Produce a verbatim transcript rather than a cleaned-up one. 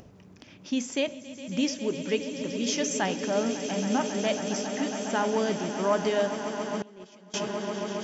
He said this would break the vicious cycle and not let dispute sour the broader relationship.